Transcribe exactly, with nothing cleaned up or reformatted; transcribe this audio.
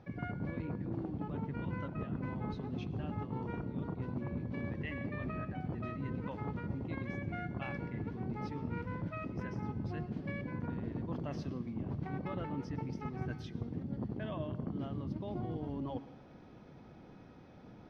Poi più di qualche volta abbiamo sollecitato gli organi competenti, quali la capitaneria di porto, affinché questi nel parco in condizioni disastrose eh, le portassero via. Ancora non si è vista questa azione, però la, lo scopo no.